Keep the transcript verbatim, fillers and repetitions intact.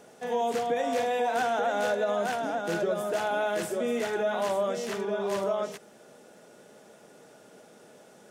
قبه الان به جز تصویر عاشورا